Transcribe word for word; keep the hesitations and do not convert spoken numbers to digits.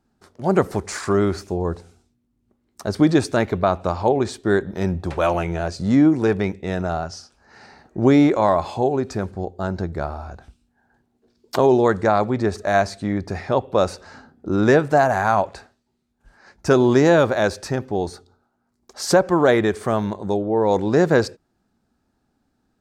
wonderful truth, Lord. As we just think about the Holy Spirit indwelling us, you living in us, we are a holy temple unto God. Oh, Lord God, we just ask you to help us live that out, to live as temples separated from the world, live as